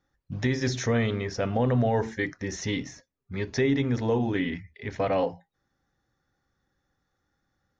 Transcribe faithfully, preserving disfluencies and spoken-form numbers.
This strain is a monomorphic disease, mutating slowly if at all.